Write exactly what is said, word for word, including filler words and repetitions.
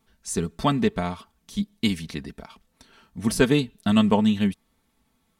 C'est le point de départ qui évite les départs. Vous le savez, un onboarding réussi